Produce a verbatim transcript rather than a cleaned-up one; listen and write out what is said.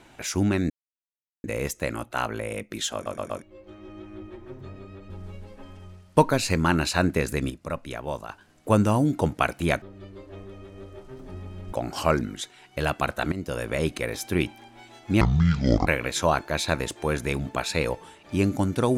Resumen de este notable episodio. Pocas semanas antes de mi propia boda, cuando aún compartía con Holmes el apartamento de Baker Street, mi amigo regresó a casa después de un paseo y encontró